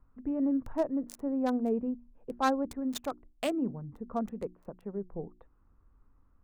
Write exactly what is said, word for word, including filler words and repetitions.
It would be an impertinence to the young lady if I were to instruct anyone to contradict such a report."